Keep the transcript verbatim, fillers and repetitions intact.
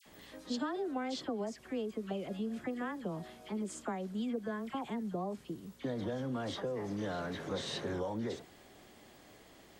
Shawn and Marcia was created by Adim Fernando and it starred Dida Blanca and Dolphy. Ganda ng my show niya was the longest.